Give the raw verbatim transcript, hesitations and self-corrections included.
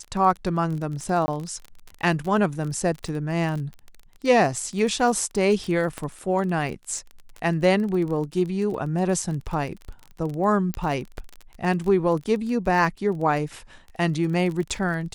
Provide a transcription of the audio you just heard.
talked among themselves, and one of them said to the man, "Yes, you shall stay here for four nights, and then we will give you a medicine pipe, the worm pipe, and we will give you back your wife, and you may return